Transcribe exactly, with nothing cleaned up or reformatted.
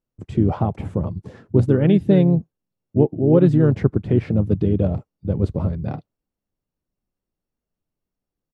to hopped from. Was there anything, what, what is your interpretation of the data that was behind that?